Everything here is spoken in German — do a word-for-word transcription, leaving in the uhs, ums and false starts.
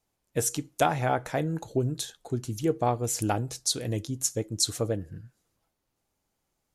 Es gibt daher keinen Grund, kultivierbares Land zu Energiezwecken zu verwenden.